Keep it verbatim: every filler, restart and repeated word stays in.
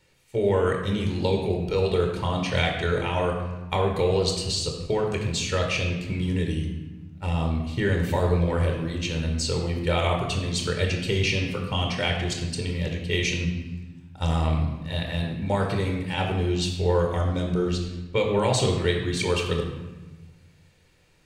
For any local builder contractor, our our goal is to support the construction community um, here in Fargo-Moorhead region. And so we've got opportunities for education, for contractors, continuing education, um, and, and marketing avenues for our members. But we're also a great resource for the